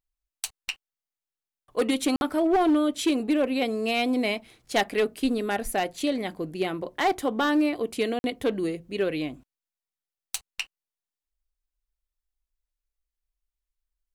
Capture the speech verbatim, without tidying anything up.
Odiochieng' ma kawuono chieng' biro rieny ng'enyne chakre okinyi mar saa achiel nyaka odhiambo, aeto bang'e otieno to dwe biro rieny.